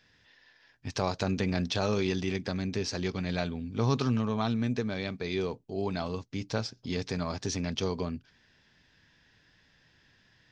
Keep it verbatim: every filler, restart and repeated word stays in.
Está bastante enganchado y él directamente salió con el álbum. Los otros normalmente me habían pedido una o dos pistas y este no, este se enganchó con